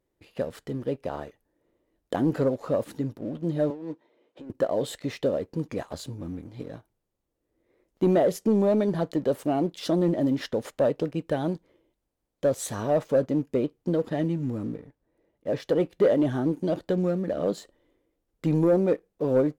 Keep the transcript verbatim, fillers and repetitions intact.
auf dem Regal. Dann kroch er auf dem Boden herum, hinter ausgestreuten Glasmurmeln her. Die meisten Murmeln hatte der Franz schon in einen Stoffbeutel getan, da sah er vor dem Bett noch eine Murmel. Er streckte eine Hand nach der Murmel aus, die Murmel rollte